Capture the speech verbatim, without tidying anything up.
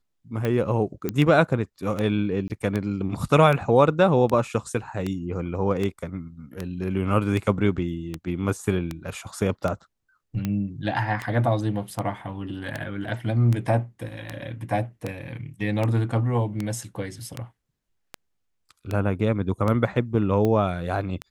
ما هي اهو دي بقى كانت ال- اللي كان المخترع الحوار ده هو بقى الشخص الحقيقي، هو اللي هو ايه، كان ال- ليوناردو دي كابريو بي بيمثل ال- الشخصية بتاعته. مم، لا، حاجات عظيمة بصراحة. وال... والأفلام بتاعت بتاعت ليوناردو دي كابريو هو بيمثل كويس بصراحة. لا لا جامد، وكمان بحب اللي هو يعني